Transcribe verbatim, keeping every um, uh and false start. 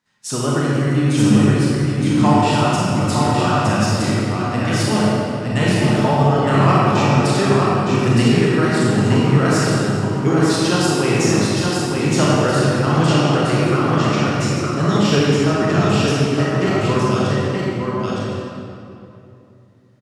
Celebrity interviews or news, you call the shots on what's on the podcast too. And guess what? And now you can call them on your audio shots too. With the negative price or the negative price, it works just the way it says. Just the way you tell the person how much you want to take, how much you try to take, and they'll show you the coverage. They'll show you your budget.